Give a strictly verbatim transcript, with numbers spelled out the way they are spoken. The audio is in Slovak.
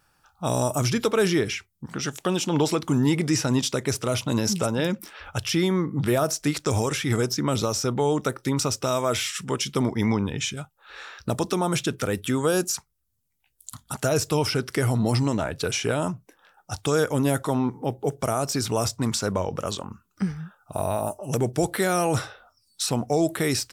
A vždy to prežiješ. V konečnom dôsledku nikdy sa nič také strašné nestane. A čím viac týchto horších vecí máš za sebou, tak tým sa stávaš voči tomu imunnejšia. No a potom mám ešte tretiu vec. A tá je z toho všetkého možno najťažšia. A to je o nejakom, o, o práci s vlastným sebaobrazom. Mhm. A, lebo pokiaľ som OK s